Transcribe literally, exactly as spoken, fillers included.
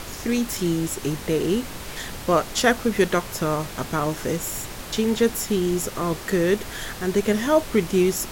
three teas a day, but check with your doctor about this. Ginger teas are good and they can help reduce